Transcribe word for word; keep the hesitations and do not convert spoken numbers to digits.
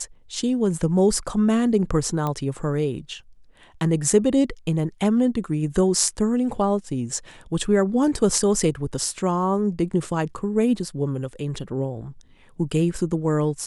she was the most commanding personality of her age, and exhibited in an eminent degree those sterling qualities which we are wont to associate with the strong, dignified, courageous woman of ancient Rome, who gave to the world